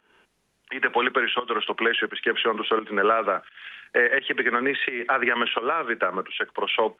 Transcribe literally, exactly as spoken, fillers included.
είτε πολύ περισσότερο στο πλαίσιο επισκέψεων του σε όλη την Ελλάδα, έχει επικοινωνήσει αδιαμεσολάβητα με τους εκπροσώπους